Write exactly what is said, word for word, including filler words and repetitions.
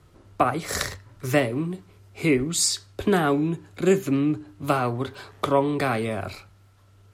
Baich, fewn, huws, pnawn, rhythm, fawr, grongaer.